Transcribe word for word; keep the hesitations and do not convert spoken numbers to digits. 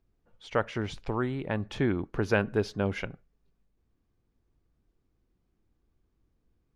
Structures three and two present this notion.